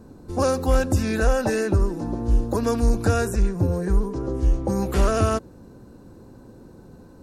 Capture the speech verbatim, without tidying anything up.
wakwatira lelo koma mukazi oyo uka